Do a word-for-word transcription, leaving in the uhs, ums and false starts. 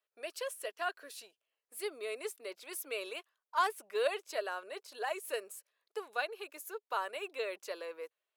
مےٚ چھےٚ سیٹھاہ خوشی ز میٲنس نیٚچوس میلہِ از گٲڑۍ چلاونٕچ لایسنس تہٕ وۄنۍ ہیٚکہ سہ پانے گٲڑۍ چلٲوتھ۔